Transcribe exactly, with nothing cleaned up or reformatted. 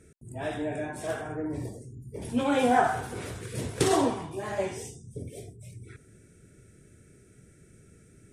Ya, jangan sekarang ini. No, ya. Oh, nice.